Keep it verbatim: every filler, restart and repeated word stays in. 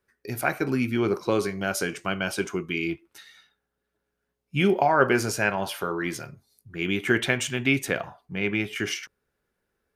if I could leave you with a closing message, my message would be, you are a business analyst for a reason. Maybe it's your attention to detail. Maybe it's your